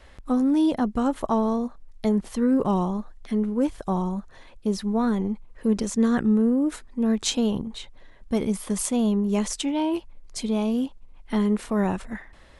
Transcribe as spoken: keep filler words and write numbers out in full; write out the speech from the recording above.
Only above all, and through all, and with all, is one who does not move nor change, but is the same yesterday, today, and forever.